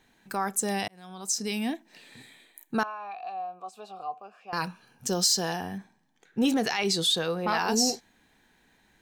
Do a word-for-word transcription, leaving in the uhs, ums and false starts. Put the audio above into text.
karten en allemaal dat soort dingen. Maar het uh, was best wel grappig. Ja, het was uh, niet met ijs of zo, helaas. Maar hoe...